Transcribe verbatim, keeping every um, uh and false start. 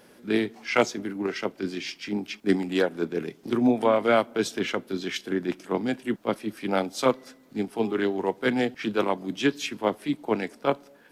de șase virgulă șaptezeci și cinci de miliarde de lei. Drumul va avea peste șaptezeci și trei de kilometri, va fi finanțat din fonduri europene și de la buget și va fi conectat